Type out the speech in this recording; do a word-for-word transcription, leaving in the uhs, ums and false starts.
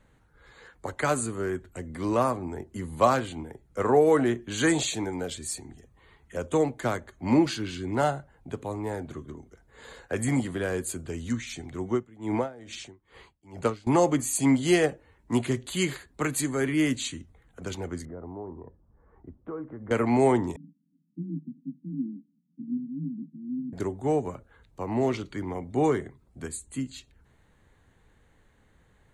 показывает о главной и важной роли женщины в нашей семье и о том, как муж и жена дополняют друг друга. Один является дающим, другой принимающим. И не должно быть в семье никаких противоречий, а должна быть гармония. И только гармония другого поможет им обоим достичь